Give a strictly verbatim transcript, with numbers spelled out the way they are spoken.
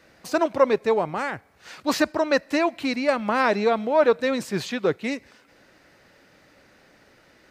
Você não prometeu amar? Você prometeu que iria amar, e amor, eu tenho insistido aqui,